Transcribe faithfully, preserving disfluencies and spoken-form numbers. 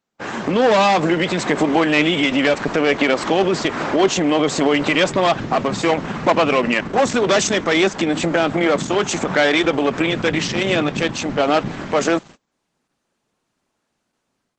Ну а в любительской футбольной лиге «Девятка ТВ» Кировской области очень много всего интересного, обо всем поподробнее. После удачной поездки на чемпионат мира в Сочи ФК «Ирида» было принято решение начать чемпионат по женскому